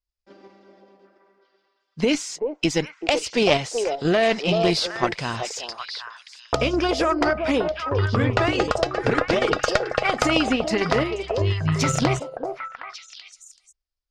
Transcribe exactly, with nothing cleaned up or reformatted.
This is an S B S Learn English podcast. English on repeat. Repeat. Repeat. It's easy to do. Just listen.